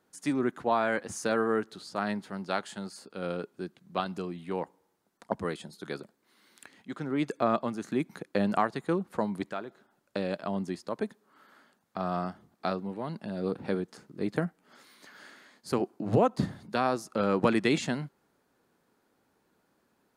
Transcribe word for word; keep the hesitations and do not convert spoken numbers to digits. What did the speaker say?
still require a server to sign transactions uh, that bundle your operations together. You can read uh, on this link an article from Vitalik uh, on this topic. Uh, I'll move on and I'll have it later. So what does uh, validation